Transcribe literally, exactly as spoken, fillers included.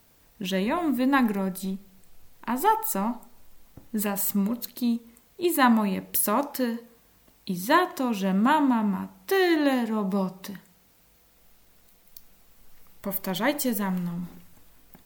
że ją wynagrodzi. A za co? Za smutki i za moje psoty i za to, że mama ma tyle roboty. Powtarzajcie za mną.